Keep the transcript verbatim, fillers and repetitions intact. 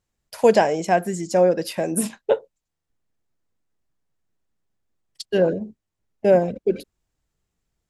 拓展一下自己交友的圈子。是，对，